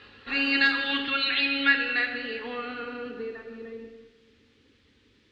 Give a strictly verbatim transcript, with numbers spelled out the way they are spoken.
الذين أوتوا العلم الذي أنزل إليك